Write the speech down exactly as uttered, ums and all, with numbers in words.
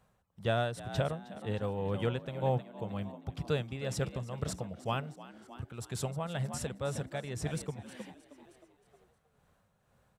ya escucharon, pero yo le tengo como un poquito de envidia a ciertos nombres como Juan, porque los que son Juan la gente se le puede acercar y decirles como,